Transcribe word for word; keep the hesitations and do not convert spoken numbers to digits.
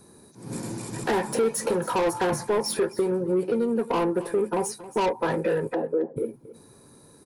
Acetates can cause asphalt stripping, weakening the bond between asphalt binder and bed ready.